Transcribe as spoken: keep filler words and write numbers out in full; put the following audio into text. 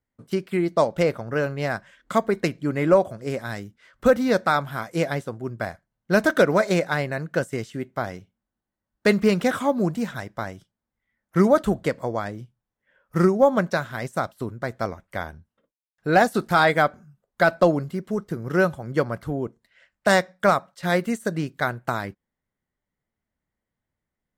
ที่คิริโตะเพศของเรื่องเนี่ยเข้าไปติดอยู่ในโลกของ เอ ไอ เพื่อที่จะตามหา เอ ไอ สมบูรณ์แบบแล้วถ้าเกิดว่า เอ ไอ นั้นเกิดเสียชีวิตไปเป็นเพียงแค่ข้อมูลที่หายไปหรือว่าถูกเก็บเอาไว้หรือว่ามันจะหายสาบสูญไปตลอดกาลและสุดท้ายครับการ์ตูนที่พูดถึงเรื่องของยมทูตแต่กลับใช้ทฤษฎีการตาย